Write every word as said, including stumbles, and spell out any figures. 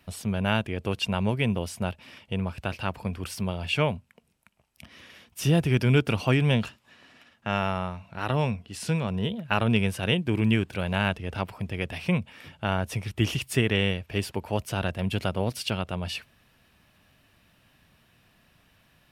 Алсан байна. Тэгээд дуучин намуугийн дууснаар энэ магтаал та бүхэнд хүрсэн байгаа шүү. За тэгээд өнөөдөр two thousand nineteen оны eleven сарын fourth өдөр байна. Тэгээд та бүхэнтэйгээ дахин цэнхэр дэлгэцээрээ Facebook хуудасаараа дамжуулаад уулзж байгаадаа маш